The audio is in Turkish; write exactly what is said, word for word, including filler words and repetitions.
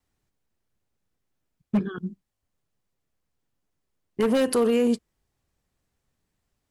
Hı hı. Evet, oraya hiç